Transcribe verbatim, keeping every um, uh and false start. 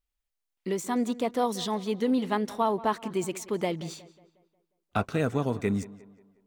Le samedi quatorze janvier deux mille vingt-trois au Parc des Expos d'Albi. Après avoir organisé